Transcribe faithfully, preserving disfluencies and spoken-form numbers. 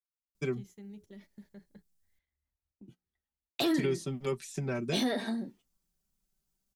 Kesinlikle. Oturuyorsun ve ofisin nerede?